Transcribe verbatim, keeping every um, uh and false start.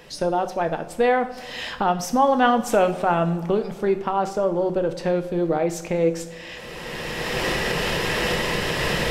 So that's why that's there. Um, small amounts of um, gluten-free pasta, a little bit of tofu, rice cakes.